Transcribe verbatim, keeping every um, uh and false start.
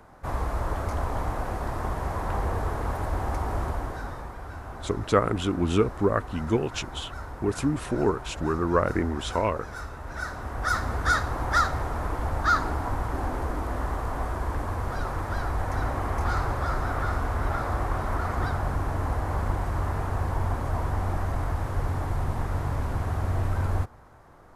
Sometimes it was up rocky gulches or through forest where the riding was hard.